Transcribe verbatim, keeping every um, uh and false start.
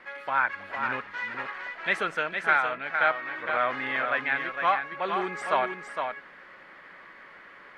ฟาดมนุษย์ในส่วนเสริมข่าวนะครับเรามีรายงานวิเคราะห์บอลลูนสอด